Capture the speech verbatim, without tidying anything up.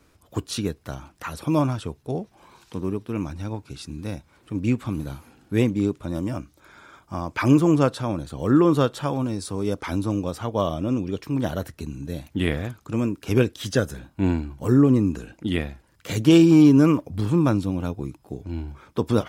고치겠다 다 선언하셨고 또 노력들을 많이 하고 계신데 좀 미흡합니다. 왜 미흡하냐면 어, 방송사 차원에서 언론사 차원에서의 반성과 사과는 우리가 충분히 알아듣겠는데 예. 그러면 개별 기자들, 음. 언론인들, 예. 개개인은 무슨 반성을 하고 있고 음. 또